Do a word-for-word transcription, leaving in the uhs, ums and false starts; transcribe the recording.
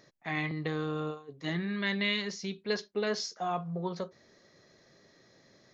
and then मैंने C plus plus आप बोल सकते